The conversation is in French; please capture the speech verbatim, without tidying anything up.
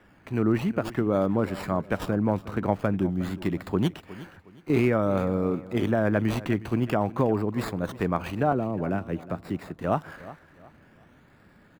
technologie parce que euh, moi je suis un, personnellement très grand fan de musique électronique. Et, euh, et la, la musique électronique a encore aujourd'hui son aspect marginal, hein, voilà, rave party, et cetera.